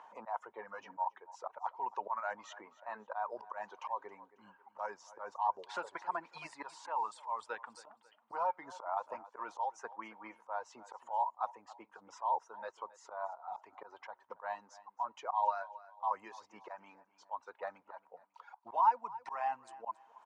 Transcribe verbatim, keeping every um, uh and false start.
in Africa and emerging markets. I call it the one and only screen, and uh, all the brands are targeting those those eyeballs. So it's become an easier sell as far as they're concerned? We're hoping so. I think the results that we, we've uh, seen so far, I think, speak for themselves, and that's what's, uh, I think, has attracted the brands onto our, our U S S D gaming, sponsored gaming platform. Why would brands want